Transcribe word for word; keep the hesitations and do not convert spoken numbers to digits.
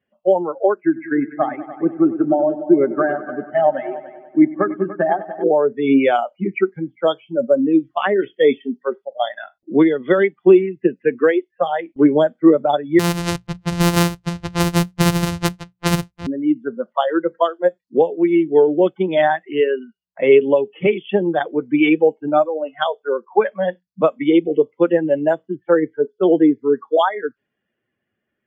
former orchard tree site, which was demolished through a grant of the county. We purchased that for the uh, future construction of a new fire station for Salina. We are very pleased. It's a great site. We went through about a year the needs of the fire department. What we were looking at is a location that would be able to not only house their equipment, but be able to put in the necessary facilities required